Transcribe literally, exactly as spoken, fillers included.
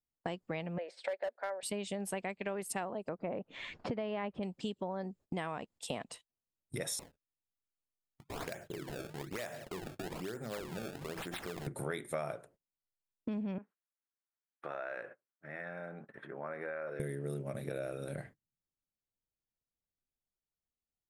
like randomly strike up conversations. Like I could always tell, like, okay, today I can people and now I can't. Yes. Exactly. Yeah. If you're in the right mood, like you're still a great vibe. Mm-hmm. But man, if you want to get out of there, you really want to get out of there.